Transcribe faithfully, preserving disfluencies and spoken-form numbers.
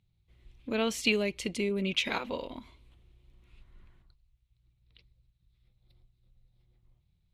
What else do you like to do when you travel?